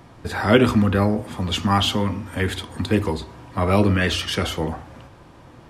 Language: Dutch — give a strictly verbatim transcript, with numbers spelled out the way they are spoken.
het huidige model van de Smart Zone heeft ontwikkeld, maar wel de meest succesvolle.